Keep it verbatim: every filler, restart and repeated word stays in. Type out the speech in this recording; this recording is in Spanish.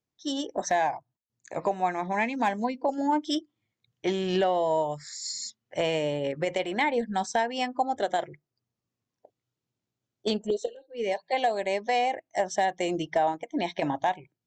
Aquí, o sea, como no es un animal muy común aquí, los eh, veterinarios no sabían cómo tratarlo. Incluso los videos que logré ver, o sea, te indicaban que tenías que matarlo.